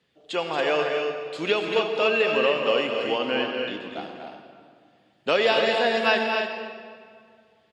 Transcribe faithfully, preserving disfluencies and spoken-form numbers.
걱정하여 두렵고 떨림으로 너희 구원을 이루라. 너희 안에서 행할